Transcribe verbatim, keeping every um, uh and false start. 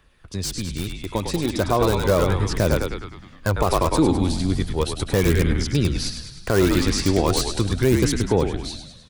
In Speedy, he continued to howl and growl in his cabin, and Passepartout, whose duty it was to carry him in his meals, courageous as he was, took the greatest precautions.